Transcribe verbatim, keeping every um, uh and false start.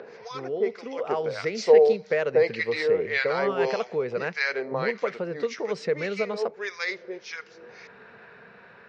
No outro, a ausência é que impera dentro de você. Então é aquela coisa, né? O mundo pode fazer tudo por você, menos a nossa